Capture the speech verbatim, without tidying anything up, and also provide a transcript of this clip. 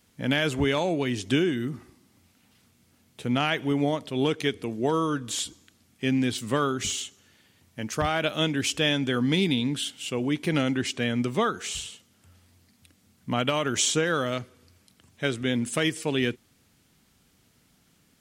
And as we always do, tonight we want to look at the words in this verse and try to understand their meanings so we can understand the verse. My daughter Sarah has been faithfully